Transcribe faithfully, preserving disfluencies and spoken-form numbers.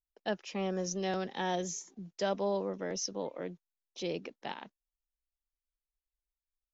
of tram is known as double reversible or jig back.